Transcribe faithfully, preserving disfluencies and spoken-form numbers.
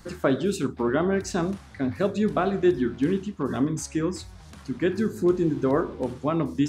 Certified User Programmer exam can help you validate your Unity programming skills to get your foot in the door of one of these